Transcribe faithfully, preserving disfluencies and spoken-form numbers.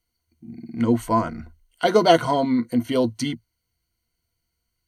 no fun. I go back home and feel deep